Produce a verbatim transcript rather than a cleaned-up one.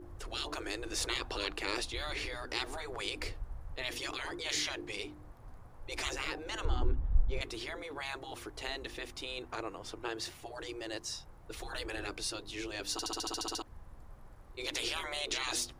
Welcome into the Snap Podcast. You're here every week, and if you aren't, you should be, because at minimum, you get to hear me ramble for ten to fifteen, I don't know, sometimes forty minutes. The forty minute episodes usually have some. You get to hear me just